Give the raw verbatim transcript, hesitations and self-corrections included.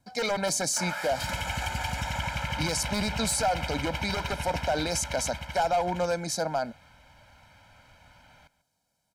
que lo necesita. Y Espíritu Santo, yo pido que fortalezcas a cada uno de mis hermanos.